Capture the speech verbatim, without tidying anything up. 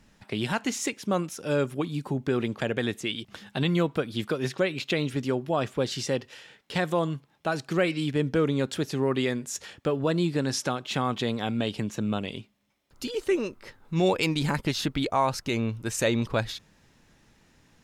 Okay, you had this six months of what you call building credibility. And in your book, you've got this great exchange with your wife where she said, Kevon, that's great that you've been building your Twitter audience, but when are you going to start charging and making some money? Do you think more indie hackers should be asking the same question?